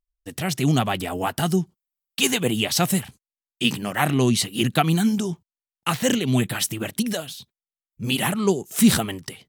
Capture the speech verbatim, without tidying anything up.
detrás de una valla o atado, ¿qué deberías hacer? ¿Ignorarlo y seguir caminando? ¿Hacerle muecas divertidas? ¿Mirarlo fijamente?